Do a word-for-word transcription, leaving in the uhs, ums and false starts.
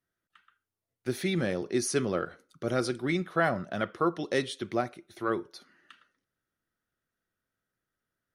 The female is similar, but has a green crown and a purple edge to black throat.